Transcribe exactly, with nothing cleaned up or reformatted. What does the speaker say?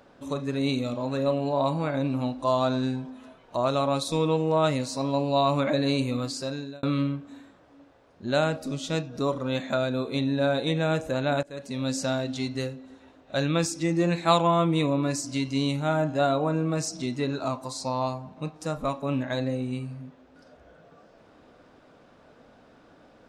الخدري رضي الله عنه قال قال رسول الله صلى الله عليه وسلم لا تشد الرحال إلا إلى ثلاثة مساجد المسجد الحرام ومسجدي هذا والمسجد الأقصى متفق عليه.